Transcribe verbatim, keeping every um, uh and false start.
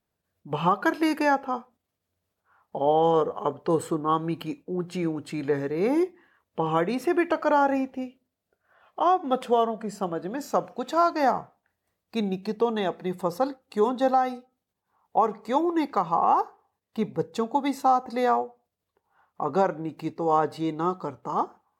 बहाकर ले गया था। और अब तो सुनामी की ऊंची ऊंची लहरें पहाड़ी से भी टकरा रही थी। अब मछुआरों की समझ में सब कुछ आ गया कि निकितो ने अपनी फसल क्यों जलाई और क्यों उन्हें कहा कि बच्चों को भी साथ ले आओ। अगर निकितो आज ये ना करता